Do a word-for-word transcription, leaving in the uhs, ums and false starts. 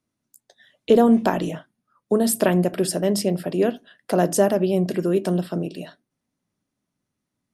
Era un pària, un estrany de procedència inferior que l'atzar havia introduït en la família.